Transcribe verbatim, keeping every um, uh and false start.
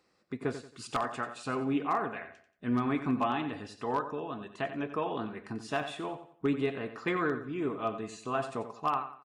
because Star Trek, so we are there. And when we combine the historical and the technical and the conceptual, we get a clearer view of the celestial clock